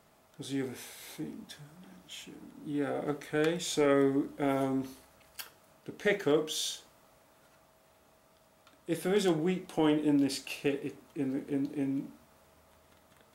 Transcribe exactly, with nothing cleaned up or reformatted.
Does the other thing turn tension? Yeah, okay, so um, the pickups, if there is a weak point in this kit, in, in, in